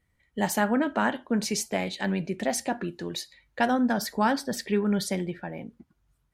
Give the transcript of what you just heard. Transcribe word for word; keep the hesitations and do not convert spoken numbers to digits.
La segona part consisteix en vint-i-tres capítols, cada un dels quals descriu un ocell diferent.